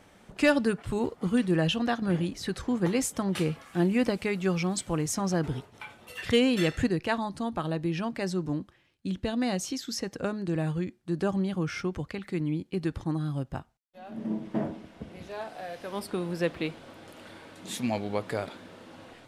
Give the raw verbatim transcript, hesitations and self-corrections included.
Cœur de Pau, rue de la Gendarmerie, se trouve l'Estanguet, un lieu d'accueil d'urgence pour les sans-abri. Créé il y a plus de quarante ans par l'abbé Jean Casaubon, il permet à six ou sept hommes de la rue de dormir au chaud pour quelques nuits et de prendre un repas. Déjà, déjà euh, comment est-ce que vous vous appelez ? Chouma Boubacar.